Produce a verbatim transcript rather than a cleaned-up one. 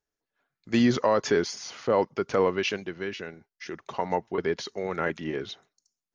These artists felt the television division should come up with its own ideas.